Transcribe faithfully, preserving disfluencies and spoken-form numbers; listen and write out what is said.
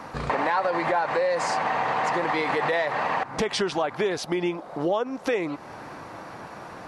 And now that we got this, it's going to be a good day. Pictures like this meaning one thing.